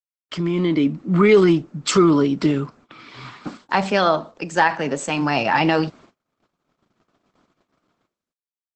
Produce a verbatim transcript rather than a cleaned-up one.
community really, truly do. I feel exactly the same way. I know